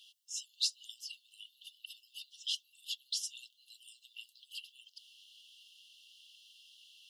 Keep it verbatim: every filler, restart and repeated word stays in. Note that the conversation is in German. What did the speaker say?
Sie müssen also im Rahmen von veröffentlichten Öffnungszeiten der Allgemeinluftfahrt